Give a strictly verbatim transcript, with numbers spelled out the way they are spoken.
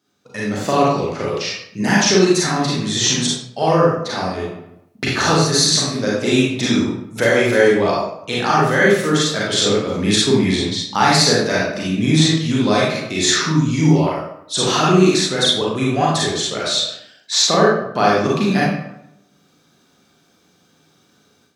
and methodical approach, naturally talented musicians are talented because this is something that they do very, very well. In our very first episode of Musical Musings, I said that the music you like is who you are. So how do we express what we want to express? Start by looking at